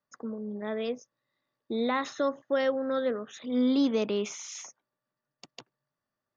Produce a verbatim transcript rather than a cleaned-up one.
comunidades, Lasso fue uno de los líderes.